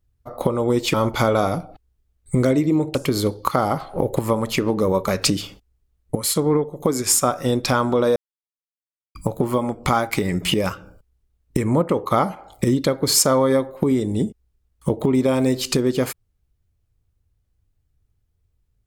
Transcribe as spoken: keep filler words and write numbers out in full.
kkono w'ekyo Kampala nga lirimu kkatu zokka okuva mu kibuga wakati. Osobola okukozesa entambula okuva mu paaka empya. Emmotoka eyita ku ssaawa ya Queen okuliraana ekitebe kya